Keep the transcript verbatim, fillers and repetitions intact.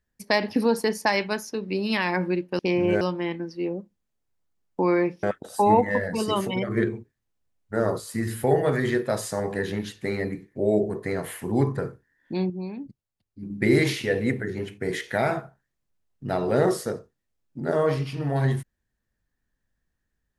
Espero que você saiba subir em árvore, Né? pelo menos, viu? Porque Assim, pouco, é, se pelo for uma, menos. ve- não, se for uma vegetação que a gente tem ali coco, tem a fruta Uhum. e peixe ali para a gente pescar na lança, não, a gente não morre de